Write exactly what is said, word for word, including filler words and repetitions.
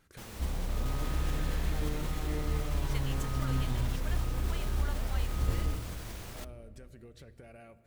Definitely go check that out.